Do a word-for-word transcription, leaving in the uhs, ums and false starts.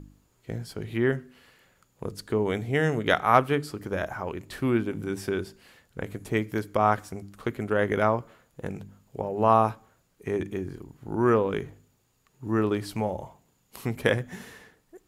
Okay, so here, let's go in here and we got objects. Look at that, how intuitive this is. And I can take this box and click and drag it out, and voila, it is really, really small. Okay,